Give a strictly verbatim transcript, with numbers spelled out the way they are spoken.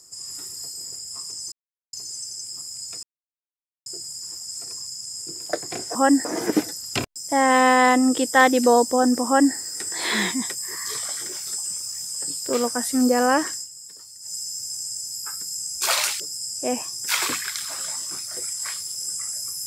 Pohon dan kita di bawah pohon-pohon. Tuh lokasi menjala. Oke.